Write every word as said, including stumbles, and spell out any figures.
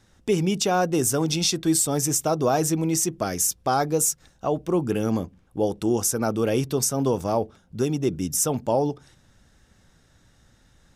permite a adesão de instituições estaduais e municipais pagas ao programa. O autor, senador Ayrton Sandoval, do M D B de São Paulo,